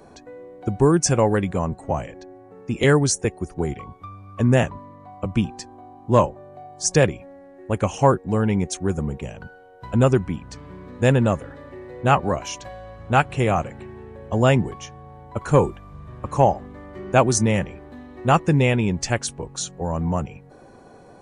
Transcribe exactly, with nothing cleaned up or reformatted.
The birds had already gone quiet. The air was thick with waiting. And then, a beat. Low, steady, like a heart learning its rhythm again. Another beat, then another. Not rushed, not chaotic. A language, a code, a call. That was Nanny. Not the nanny in textbooks or on money.